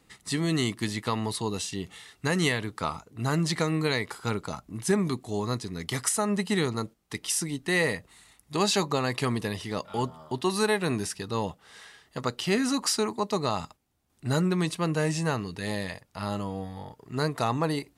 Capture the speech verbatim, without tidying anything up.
ジムに行く時間もそうだし、何やるか、何時間ぐらいかかるか、全部こう、なんていうんだ、逆算できるようになってきすぎて、どうしようかな今日みたいな日が訪れるんですけど、やっぱ継続することが何でも一番大事なので、あの、なんかあんまり